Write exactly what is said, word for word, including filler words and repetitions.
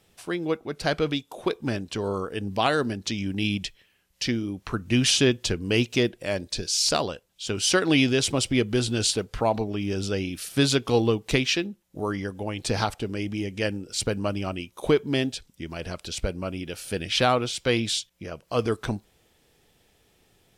What, what type of equipment or environment do you need to produce it, to make it, and to sell it? So certainly this must be a business that probably is a physical location where you're going to have to maybe, again, spend money on equipment. You might have to spend money to finish out a space. You have other components